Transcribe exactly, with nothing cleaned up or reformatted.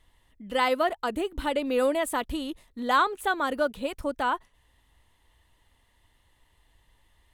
driver अधिक भाडे मिळवण्यासाठी लांबचा मार्ग घेत होता